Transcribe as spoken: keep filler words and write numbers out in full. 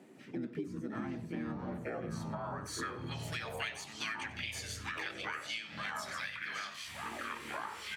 And the pieces that I have found are fairly small. So hopefully I'll find some larger pieces in the coming few months as I go out.